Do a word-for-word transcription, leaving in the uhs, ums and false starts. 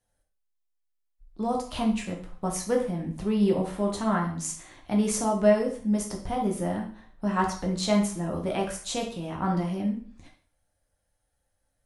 Lord Cantrip was with him three or four times, and he saw both Mister Palliser, who had been Chancellor of the Exchequer under him,